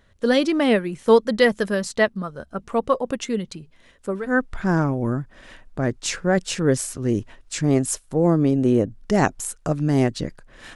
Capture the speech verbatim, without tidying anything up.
The Lady Mary thought the death of her stepmother a proper opportunity for her power by treacherously transforming the adepts of magic.